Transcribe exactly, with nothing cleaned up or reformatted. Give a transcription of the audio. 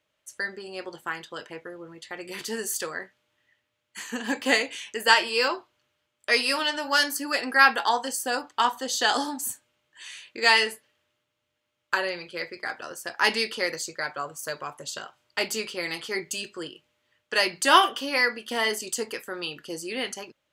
from being able to find toilet paper when we try to go to the store. Okay, is that you? Are you one of the ones who went and grabbed all the soap off the shelves? You guys, I don't even care if you grabbed all the soap. I do care that you grabbed all the soap off the shelf. I do care, and I care deeply. But I don't care because you took it from me, because you didn't take it.